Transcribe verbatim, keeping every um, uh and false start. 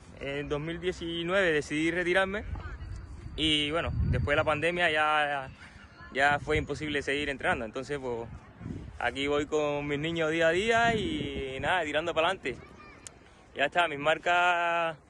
En dos mil diecinueve decidí retirarme y bueno, después de la pandemia ya, ya fue imposible seguir entrenando. Entonces pues aquí voy con mis niños día a día y nada, tirando para adelante. Ya está, mis marcas